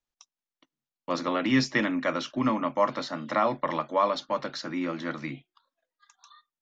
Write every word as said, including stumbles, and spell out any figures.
Les galeries tenen cadascuna una porta central per la qual es pot accedir al jardí.